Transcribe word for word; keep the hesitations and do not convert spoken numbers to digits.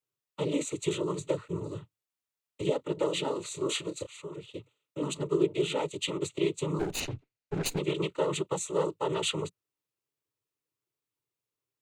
Алиса тяжело вздохнула. Я продолжала вслушиваться в шорохи. Нужно было бежать, и чем быстрее, тем лучше. Муж наверняка уже послал по нашему